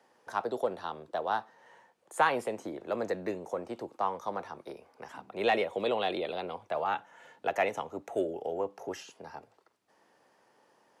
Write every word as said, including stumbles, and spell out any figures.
ครับให้ทุกคนทำแต่ว่าสร้าง incentive แล้วมันจะดึงคนที่ถูกต้องเข้ามาทำเองนะครับอันนี้รายละเอียดคงไม่ลงรายละเอียดแล้วกันเนาะแต่ว่าหลักการที่สองคือ pull over push นะครับ